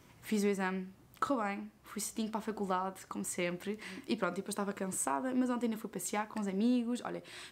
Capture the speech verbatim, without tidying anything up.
Fiz o exame, correu bem, fui cedinho para a faculdade, como sempre, e pronto, e depois estava cansada, mas ontem ainda fui passear com os amigos, olha,